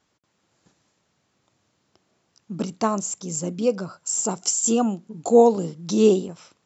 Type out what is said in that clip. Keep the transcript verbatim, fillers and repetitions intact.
британские забегах совсем голых геев